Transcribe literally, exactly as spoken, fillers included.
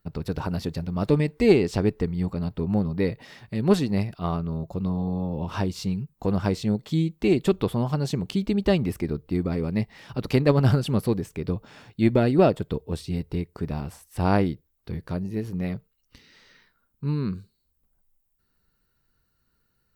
あとちょっと話をちゃんとまとめて喋ってみようかなと思うので、えー、もしね、あの、この配信、この配信を聞いて、ちょっとその話も聞いてみたいんですけどっていう場合はね、あとけん玉の話もそうですけど、いう場合はちょっと教えてくださいという感じですね。うん。